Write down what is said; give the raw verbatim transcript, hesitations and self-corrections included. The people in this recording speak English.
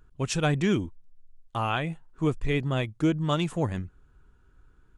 What should I do? I, who have paid my good money for him.